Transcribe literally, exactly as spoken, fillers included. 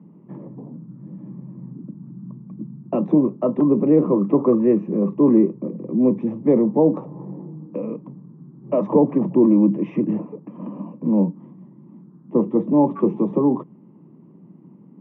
Оттуда, оттуда приехал, только здесь, в Туле, мы пятьдесят первый полк, осколки в Туле вытащили. Ну, то, что с ног, то, что с рук.